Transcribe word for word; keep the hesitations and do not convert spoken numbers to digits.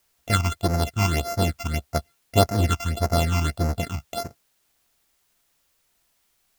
illustrature selfie, että tuhat yhdeksänsataaneljäkymmentäyksi.